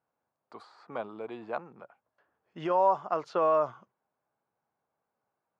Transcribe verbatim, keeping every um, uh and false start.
Då smäller det igen där. Ja, alltså